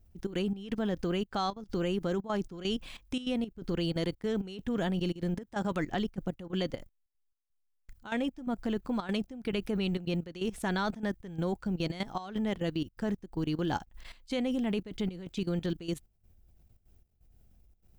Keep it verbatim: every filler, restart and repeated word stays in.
துறை, நீர்வளத்துறை, காவல்துறை, வருவாய்த்துறை, தீயணைப்பு துறையினருக்கு மேட்டூர் அணையில் இருந்து தகவல் அளிக்கப்பட்டுள்ளது. அனைத்து மக்களுக்கும் அனைத்தும் கிடைக்க வேண்டும் என்பதே சனாதனத்தின் நோக்கம் என ஆளுநர் ரவி கருத்து கூறியுள்ளார். சென்னையில் நடைபெற்ற நிகழ்ச்சியொன்றில் பேச